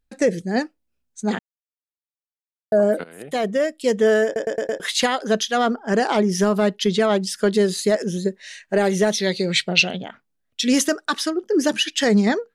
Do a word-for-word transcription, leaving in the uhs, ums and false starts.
znaczy okay. Wtedy, kiedy chcia, zaczynałam realizować, czy działać w zgodzie z, z realizacją jakiegoś marzenia. Czyli jestem absolutnym zaprzeczeniem